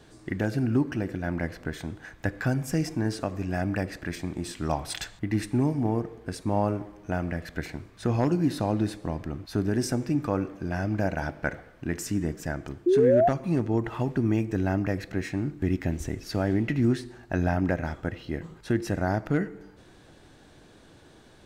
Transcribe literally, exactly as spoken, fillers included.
It doesn't look like a lambda expression. The conciseness of the lambda expression is lost. It is no more a small lambda expression. So how do we solve this problem? So there is something called lambda wrapper. Let's see the example. So we were talking about how to make the lambda expression very concise. So I've introduced a lambda wrapper here. So it's a wrapper